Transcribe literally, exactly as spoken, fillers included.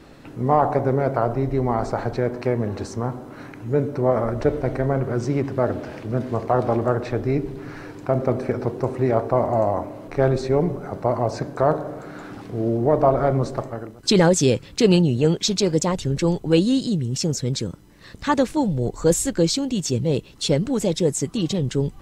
مع كدمات عديدة ومع سحجات كامل جسمها. البنت جتنا كمان بأذية برد، البنت متعرضة لبرد شديد، تمت فئة الطفل إعطاء كالسيوم، إعطاء سكر， ووضع الآن مستقر。据了解，这名女婴是这个家庭中唯一一名幸存者，她的父母和四个兄弟姐妹全部在这次地震中